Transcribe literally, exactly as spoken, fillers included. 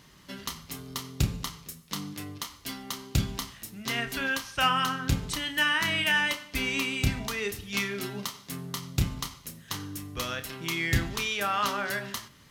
Never thought tonight I'd be with you, but here we are,